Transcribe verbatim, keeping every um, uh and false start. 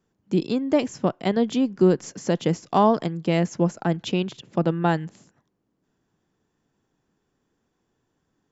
the index for energy goods such as oil and gas was unchanged for the month